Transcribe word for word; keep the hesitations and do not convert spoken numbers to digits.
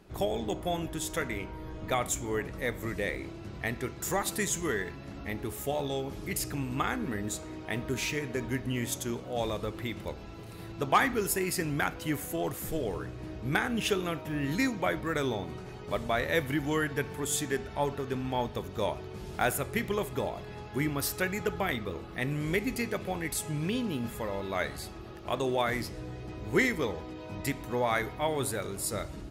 called upon to study God's Word every day and to trust His Word and to follow its commandments and to share the good news to all other people. The Bible says in Matthew four four, "Man shall not live by bread alone, but by every word that proceedeth out of the mouth of God." As a people of God, we must study the Bible and meditate upon its meaning for our lives. Otherwise, we will deprive ourselves